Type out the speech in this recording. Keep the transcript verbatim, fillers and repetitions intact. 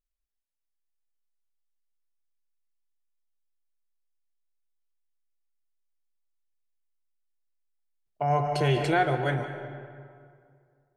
Ok, claro, bueno.